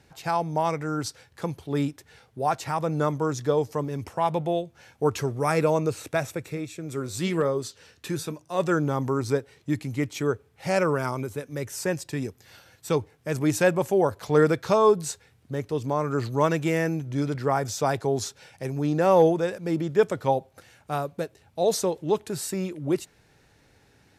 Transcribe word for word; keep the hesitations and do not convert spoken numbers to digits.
Watch how monitors complete. Watch how the numbers go from improbable or to right on the specifications or zeros to some other numbers that you can get your head around as it makes sense to you. So as we said before, clear the codes, make those monitors run again, do the drive cycles, and we know that it may be difficult, uh, but also look to see which